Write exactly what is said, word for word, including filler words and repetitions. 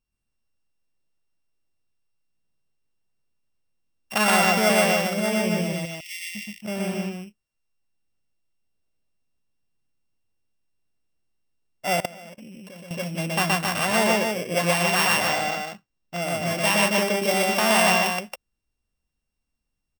啊，对，嗯，呃，对，没办法，然后我们买了，呃，在这边当然